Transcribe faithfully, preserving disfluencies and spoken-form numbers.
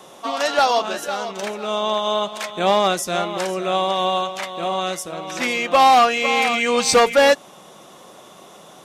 دونه جواب بده. مولا یا حسن مولا یا حسن زیبایی یوسف